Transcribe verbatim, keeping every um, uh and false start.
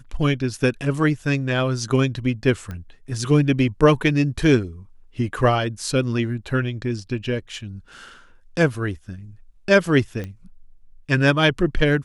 The point is that everything now is going to be different, is going to be broken in two, he cried, suddenly returning to his dejection. Everything, everything. And am I prepared